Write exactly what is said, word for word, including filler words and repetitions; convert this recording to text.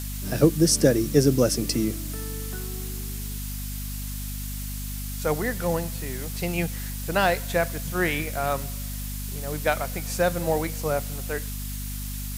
I hope this study is a blessing to you. So we're going to continue tonight, chapter three. Um, you know, we've got, I think, seven more weeks left in the thirteenth.